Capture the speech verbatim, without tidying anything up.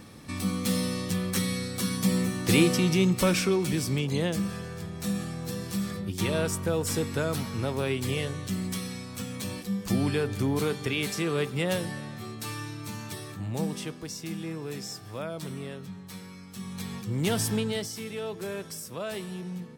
Третий день пошел без меня, я остался там на войне. Пуля дура третьего дня молча поселилась во мне. Нес меня Серега к своим.